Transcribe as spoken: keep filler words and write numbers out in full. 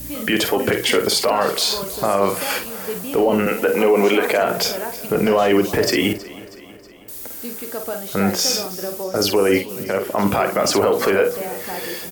beautiful picture at the start of the one that no one would look at, that no eye would pity. And as Willie kind of unpacked that so helpfully, that